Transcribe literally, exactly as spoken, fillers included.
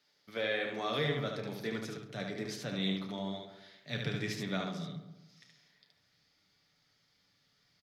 ומוארים, ואתם עובדים אצל תאגידים שטניים כמו אפל, דיסני ואמזון.